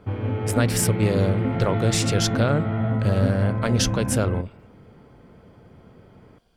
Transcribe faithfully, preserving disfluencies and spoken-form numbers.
Znajdź w sobie drogę, ścieżkę, a nie szukaj celu.